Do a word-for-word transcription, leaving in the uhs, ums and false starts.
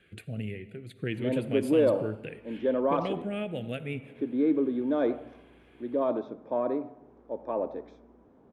twenty-eighth. It was crazy, which is my son's birthday. And generosity. But no problem. Let me should be able to unite regardless of party or politics.